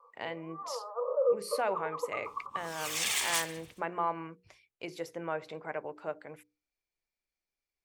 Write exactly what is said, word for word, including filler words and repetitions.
and was so homesick. Um, and my mum is just the most incredible cook and